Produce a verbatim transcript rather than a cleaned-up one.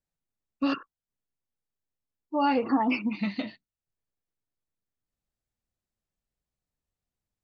わ、怖い、はい。